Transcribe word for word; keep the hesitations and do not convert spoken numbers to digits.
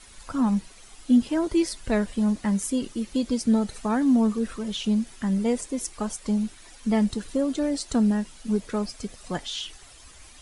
Come, inhale this perfume and see if it is not far more refreshing and less disgusting than to fill your stomach with roasted flesh.